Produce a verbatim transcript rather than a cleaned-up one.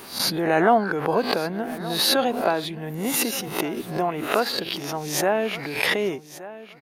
de la langue bretonne ne serait pas une nécessité dans les postes qu'ils envisagent de créer.